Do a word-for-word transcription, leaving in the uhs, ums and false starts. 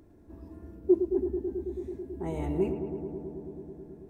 Ayan, may